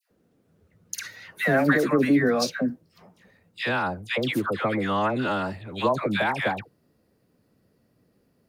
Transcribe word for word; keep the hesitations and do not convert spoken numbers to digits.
Yeah, I'm grateful to be here, Austin. Yeah, thank you for coming on. Uh, welcome back.